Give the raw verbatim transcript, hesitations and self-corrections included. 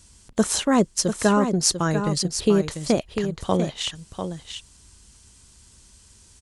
The threads of garden spiders appeared thick and polished.